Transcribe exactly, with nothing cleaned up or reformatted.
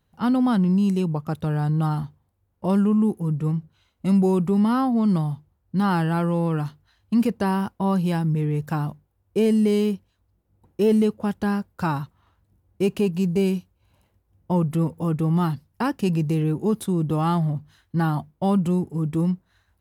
Anụmanụ niile gbakọtara n'olulu ọdụm. Mgbe ọdụm ahụ nọ na-arahụ ụra, nkịta ọhịa mere ka elekwata ka ekegide ọdụm a. A kegidere otu ụdọ ahụ na ọdụ ọdụm